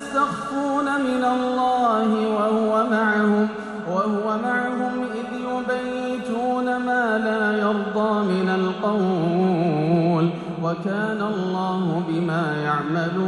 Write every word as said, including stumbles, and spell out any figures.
يستخفون من الله وهو معهم وهو معهم إذ يبيتون ما لا يرضى من القول وكان الله بما يعملون